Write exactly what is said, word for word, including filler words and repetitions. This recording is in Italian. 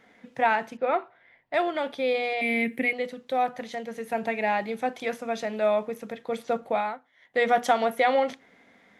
Pratico, è uno che prende tutto a trecentosessanta gradi. Infatti io sto facendo questo percorso qua, dove facciamo sia mol